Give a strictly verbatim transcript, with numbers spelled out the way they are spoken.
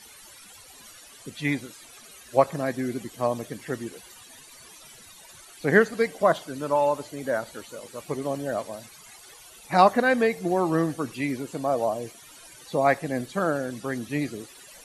But Jesus, what can I do to become a contributor? So here's the big question that all of us need to ask ourselves. I'll put it on your outline. How can I make more room for Jesus in my life so I can in turn bring Jesus